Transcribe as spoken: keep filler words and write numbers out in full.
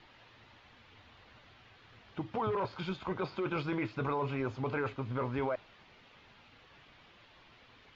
Тупой урод, скажи, сколько стоит ежемесячное приложение смотрешка Сбердевайс?